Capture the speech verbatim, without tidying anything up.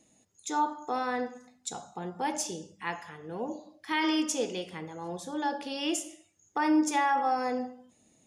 ચોપન. ચોપન પછી આ ખાનું ખાલી છે એટલે ખાનામાં હું શું લખીશ? પંચાવન.